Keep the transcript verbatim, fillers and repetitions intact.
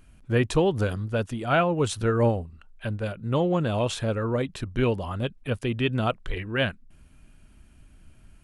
They told them that the isle was their own, and that no one else had a right to build on it if they did not pay rent.